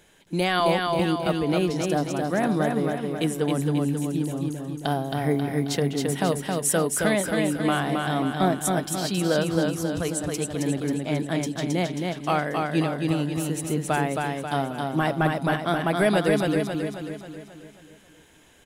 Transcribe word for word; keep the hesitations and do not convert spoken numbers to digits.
Now, now being up in age and stuff, my grandmother is the one who needs, you know, uh, her, her children's help. So currently, my um, aunts, Auntie Sheila, whose place I'm taking in the group, and Auntie Jeanette are, you know, being assisted by uh, my my my my grandmother.